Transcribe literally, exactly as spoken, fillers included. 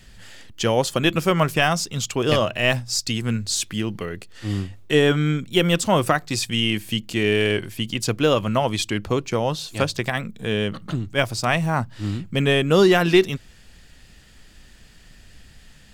Jaws fra nitten femoghalvfjerds, instrueret ja. af Steven Spielberg. Mm. Øhm, jamen, jeg tror jo faktisk, vi fik, øh, fik etableret, hvornår vi stødte på Jaws ja. første gang, øh, hver for sig her. Mm. Men øh, noget, jeg er lidt...